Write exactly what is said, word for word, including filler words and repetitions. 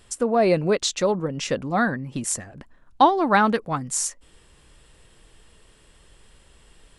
It's the way in which children should learn, he said, all around at once.